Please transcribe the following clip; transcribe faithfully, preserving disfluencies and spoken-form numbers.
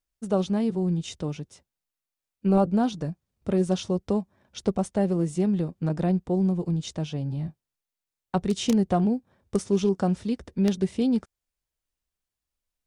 должна его уничтожить. Но однажды произошло то, что поставило Землю на грань полного уничтожения. А причиной тому послужил конфликт между Фениксом